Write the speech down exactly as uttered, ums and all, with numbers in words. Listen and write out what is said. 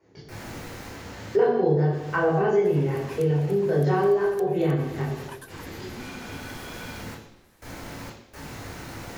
La coda ha la base nera e la punta gialla o bianca.